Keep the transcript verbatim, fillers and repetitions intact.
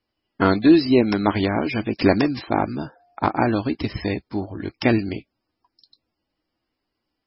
Un deuxième mariage avec la même femme a alors été fait pour le calmer.